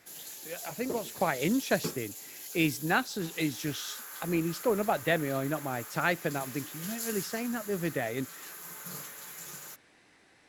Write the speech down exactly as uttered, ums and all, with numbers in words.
I think what's quite interesting is NASA is just, I mean, he's talking about Demi, oh, you're not my type, and I'm thinking, you weren't really saying that the other day. And